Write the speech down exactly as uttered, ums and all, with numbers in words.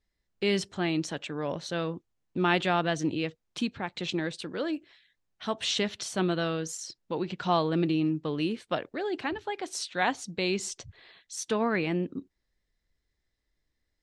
is playing such a role. So my job as an E F T practitioner is to really help shift some of those, what we could call a limiting belief, but really kind of like a stress-based story. And